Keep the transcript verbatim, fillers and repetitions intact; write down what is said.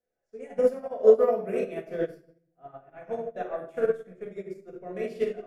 So yeah, those are all, those are all great answers. Uh, and I hope that our church contributes to the formation